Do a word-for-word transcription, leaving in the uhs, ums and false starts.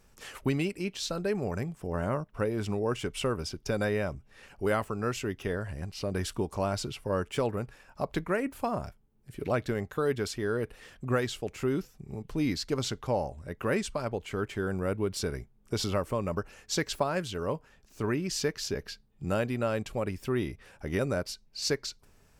We meet each Sunday morning for our praise and worship service at ten a.m. We offer nursery care and Sunday school classes for our children up to grade five. If you'd like to encourage us here at Graceful Truth, please give us a call at Grace Bible Church here in Redwood City. This is our phone number, six five zero, three six six, nine nine two three. Again, that's six